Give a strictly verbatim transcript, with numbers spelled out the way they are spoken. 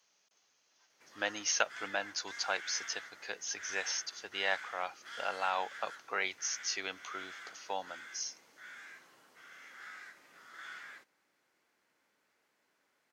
Many supplemental type certificates exist for the aircraft that allow upgrades to improve performance.